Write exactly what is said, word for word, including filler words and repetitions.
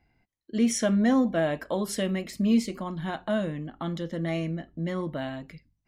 Lisa Milberg also makes music on her own under the name Milberg.